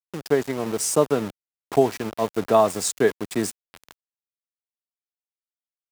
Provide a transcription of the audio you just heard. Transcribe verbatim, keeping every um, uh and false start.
concentrating on the southern portion of the Gaza Strip, which is